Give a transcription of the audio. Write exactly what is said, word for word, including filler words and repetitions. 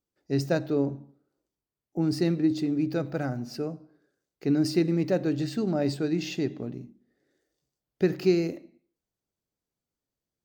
È stato un semplice invito a pranzo che non si è limitato a Gesù ma ai suoi discepoli, perché